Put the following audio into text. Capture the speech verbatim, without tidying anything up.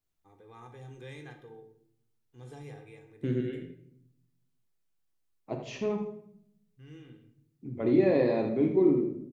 वहाँ पे वहाँ पे हम गए ना, तो मज़ा ही आ गया हमें देख के। हम्म। अच्छा। हम्म। बढ़िया है यार, बिल्कुल।